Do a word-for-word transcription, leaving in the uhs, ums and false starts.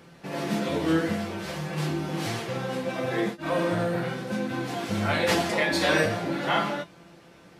Over. Okay, over. Nine, ten, ten. Huh?